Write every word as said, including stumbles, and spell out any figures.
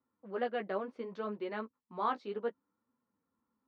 உலக down syndrome தினம் March இருபத்தி